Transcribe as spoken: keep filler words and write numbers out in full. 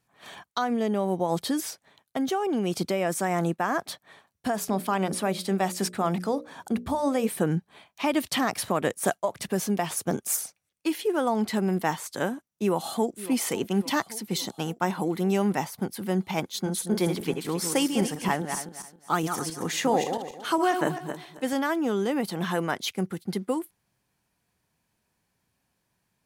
I'm Lenora Walters, and joining me today are Ziani Bhatt, personal finance writer at Investors Chronicle, and Paul Latham, head of tax products at Octopus Investments. If you're a long-term investor, you are hopefully saving tax efficiently by holding your investments within pensions and individual savings accounts, I S As for short. However, there's an annual limit on how much you can put into both